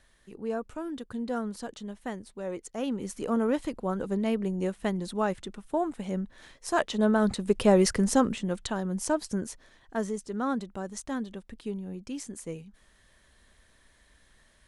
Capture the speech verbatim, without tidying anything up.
We are prone to condone such an offence where its aim is the honorific one of enabling the offender's wife to perform for him such an amount of vicarious consumption of time and substance as is demanded by the standard of pecuniary decency.